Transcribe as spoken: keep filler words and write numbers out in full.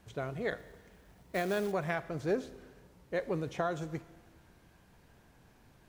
down here. And then what happens is, it, when the charges be